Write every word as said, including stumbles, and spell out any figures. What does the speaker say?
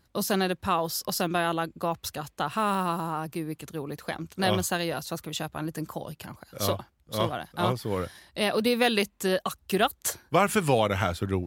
Och sen är det paus och sen börjar alla gapskratta. Ha, ha, ha, gud vilket roligt skämt. Nej ja. men seriöst, vad ska vi köpa? En liten korg kanske. Ja. Så, så ja. var det. Ja. Ja, så var det. Eh, och det är väldigt eh, akkurat. Varför var det här så roligt?